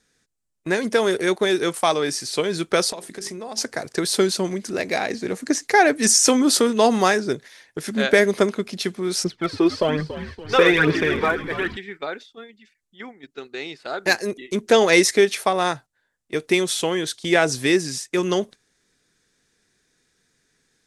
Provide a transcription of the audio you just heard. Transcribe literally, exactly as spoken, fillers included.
Não, então, eu, eu, conhe- eu falo esses sonhos e o pessoal fica assim, nossa, cara, teus sonhos são muito legais, velho. Eu fico assim, cara, esses são meus sonhos normais, velho. Eu fico me É. perguntando com que tipo essas pessoas sonham. Não, Sei, eu, eu já sei. tive vários, eu já tive vários sonhos de filme também, sabe? É, en- Que- então, é isso que eu ia te falar. Eu tenho sonhos que às vezes eu não